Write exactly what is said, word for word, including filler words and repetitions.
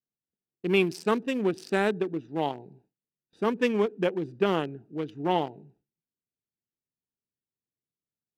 It means something was said that was wrong. Something that was done was wrong.